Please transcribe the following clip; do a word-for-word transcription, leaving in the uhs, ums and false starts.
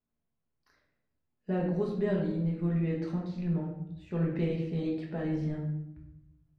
La grosse berline évoluait tranquillement sur le périphérique parisien.